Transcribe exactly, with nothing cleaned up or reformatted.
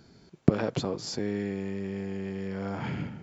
perhaps I would say uh